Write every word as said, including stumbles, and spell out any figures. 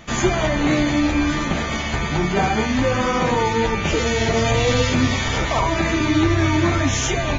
gotta know, okay? Only you were shaking.